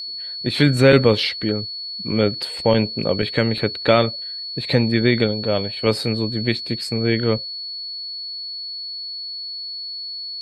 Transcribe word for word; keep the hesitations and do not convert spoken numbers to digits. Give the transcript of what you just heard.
Ich will selber spielen mit Freunden, aber ich kann mich halt gar, ich kenne die Regeln gar nicht. Was sind so die wichtigsten Regeln?